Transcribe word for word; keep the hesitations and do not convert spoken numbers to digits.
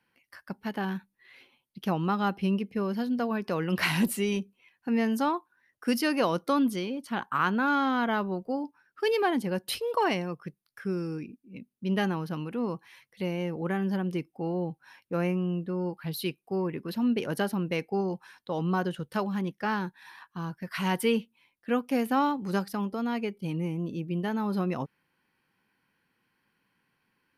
"갑갑하다. 이렇게 엄마가 비행기표 사 준다고 할 때 얼른 가야지." 하면서 그 지역이 어떤지 잘 안 알아보고 흔히 말하는 제가 튄 거예요. 그 그 이 민다나오 섬으로. "그래 오라는 사람도 있고 여행도 갈 수 있고 그리고 선배 여자 선배고 또 엄마도 좋다고 하니까 아 그래 가야지." 그렇게 해서 무작정 떠나게 되는 이 민다나오 섬이 어